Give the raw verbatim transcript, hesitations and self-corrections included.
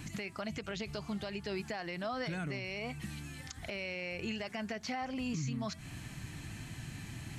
este, con este proyecto junto a Lito Vitale, ¿no? De, claro. de eh, Hilda Canta Charlie, hicimos... Uh-huh.